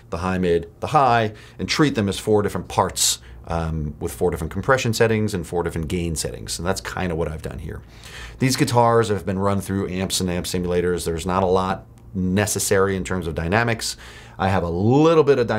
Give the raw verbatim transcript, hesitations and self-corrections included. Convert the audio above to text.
the high, mid, the high, and treat them as four different parts um, with four different compression settings and four different gain settings. And that's kind of what I've done here. These guitars have been run through amps and amp simulators. There's not a lot necessary in terms of dynamics. I have a little bit of dynamics